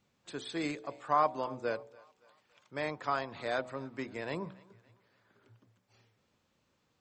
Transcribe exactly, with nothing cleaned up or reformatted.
to see a problem that mankind had from the beginning.